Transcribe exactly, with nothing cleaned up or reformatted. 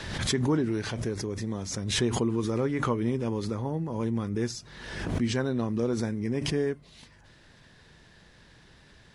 چه گلی روی خط ارتباطی ما هستن. شیخ الوزراء کابینه دوازدهم آقای مهندس بیژن نامدار زنگنه که